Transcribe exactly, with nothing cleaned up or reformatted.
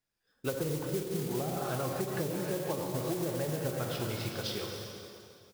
La traducció és singular en el fet que evita qualsevulla mena de personificació.